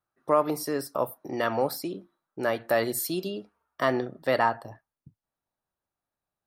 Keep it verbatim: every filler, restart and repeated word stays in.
provinces of Namosi, Naitari City, and Verata.